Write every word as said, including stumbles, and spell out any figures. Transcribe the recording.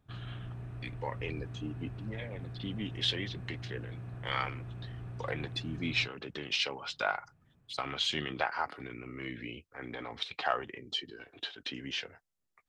But in the T V, yeah, in the T V, so he's a big villain. Um, but in the T V show, they didn't show us that. So I'm assuming that happened in the movie and then obviously carried into the into the T V show.